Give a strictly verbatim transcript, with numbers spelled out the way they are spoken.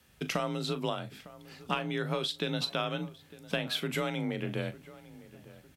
The Traumas of Life. I'm your host, Dennis Dobbin. Thanks for joining me today.